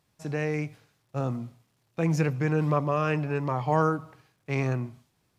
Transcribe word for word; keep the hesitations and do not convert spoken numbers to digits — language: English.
today, um, things that have been in my mind and in my heart, and